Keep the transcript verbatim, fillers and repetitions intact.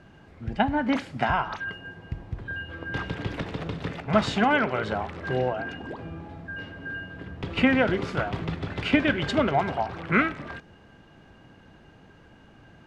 無駄なですだ。お前知らないのかよ、じゃあ。おい。ケーディーアール いくつだよ。ケーディーアールいち 番でもあんのかん。